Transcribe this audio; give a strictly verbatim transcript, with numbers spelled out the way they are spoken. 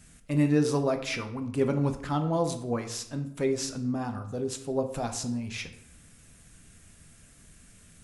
and it is a lecture, when given with Conwell's voice and face and manner, that is full of fascination.